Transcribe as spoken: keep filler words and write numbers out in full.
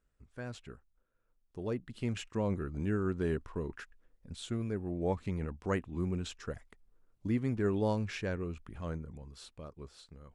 Faster. The light became stronger the nearer they approached, and soon they were walking in a bright, luminous track, leaving their long shadows behind them on the spotless snow.